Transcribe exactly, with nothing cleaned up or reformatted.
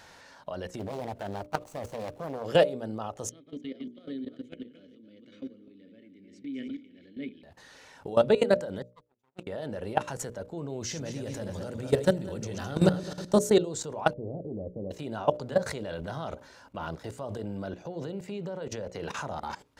والتي بيّنت أن الطقس سيكون غائما مع تساقط أمطار متفرقة ثم يتحول إلى بارد نسبيا خلال الليل. وبيّنت النشرة أن الرياح ستكون شمالية غربية بوجه عام تصل سرعتها إلى ثلاثين عقدة خلال النهار مع انخفاض ملحوظ في درجات الحرارة.